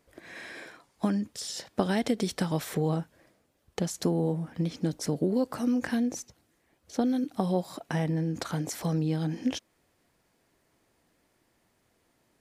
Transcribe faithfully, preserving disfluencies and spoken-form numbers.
Und bereite dich darauf vor, dass du nicht nur zur Ruhe kommen kannst, sondern auch einen transformierenden